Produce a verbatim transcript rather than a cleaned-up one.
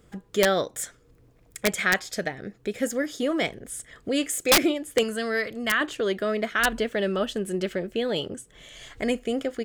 guilt attached to them because we're humans. We experience things and we're naturally going to have different emotions and different feelings. And I think if we